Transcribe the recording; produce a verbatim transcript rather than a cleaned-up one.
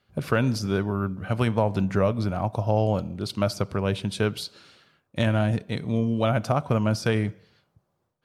I had friends that were heavily involved in drugs and alcohol and just messed up relationships. And I, it, when I talk with them, I say,